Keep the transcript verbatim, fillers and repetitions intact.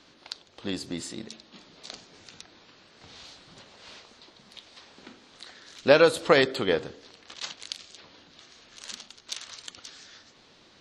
Please be seated. Let us pray together.